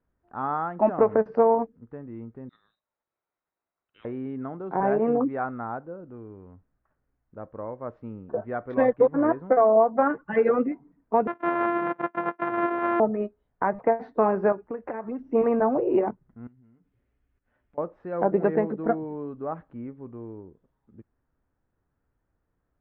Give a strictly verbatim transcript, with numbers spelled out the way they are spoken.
Ah, com o então. professor. Entendi, entendi. Aí não deu Aí certo não enviar nada do, da prova, assim, enviar pelo chegou arquivo na mesmo. prova, aí onde, onde nome, as questões, eu clicava em cima e não ia. Uhum. Pode ser Eu algum digo, eu tenho erro que. pro- do, do arquivo, do,